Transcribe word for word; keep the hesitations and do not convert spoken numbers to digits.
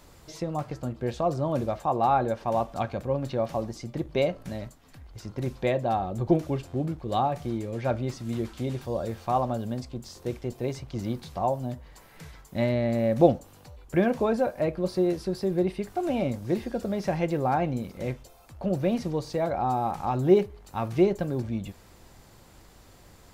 ser uma questão de persuasão, ele vai falar, ele vai falar, aqui ó, provavelmente ele vai falar desse tripé, né, esse tripé da, do concurso público lá, que eu já vi esse vídeo aqui, ele, falou, ele fala mais ou menos que você tem que ter três requisitos e tal, né. É, bom, primeira coisa é que você, se você verifica também, verifica também se a headline é, convence você a, a, a ler, a ver também o vídeo.